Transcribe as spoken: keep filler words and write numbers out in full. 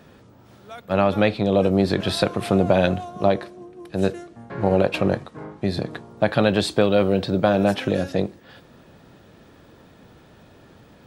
And I was making a lot of music just separate from the band, like in the more electronic music. That kind of just spilled over into the band naturally, I think.